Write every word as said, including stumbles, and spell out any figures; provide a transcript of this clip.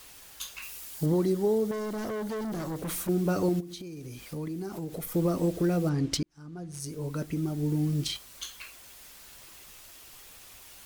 Buli bw'obeera ogenda okufumba omuceere olina okufuba okulaba nti amazzi ogapima bulungi.